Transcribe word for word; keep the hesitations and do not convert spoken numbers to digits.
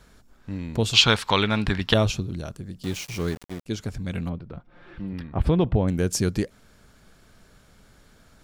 Mm. Πόσο σε ευκολύνανε τη δικιά σου δουλειά, τη δική σου ζωή, τη δική σου καθημερινότητα. Mm. Αυτό είναι το point, έτσι, ότι